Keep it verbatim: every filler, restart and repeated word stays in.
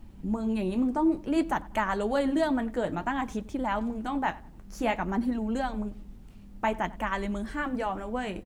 มึงอย่างนี้มึงต้องรีบจัดการแล้วเว้ยเรื่องมันเกิดมาตั้งอาทิตย์ที่แล้วมึงต้องแบบเคลียร์กับมันให้รู้เรื่องมึงไปจัดการเลยมึงห้ามยอมนะเว้ย